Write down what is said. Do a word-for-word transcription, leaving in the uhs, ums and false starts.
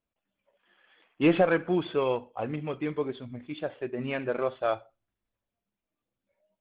Y ella repuso, al mismo tiempo que sus mejillas se teñían de rosa: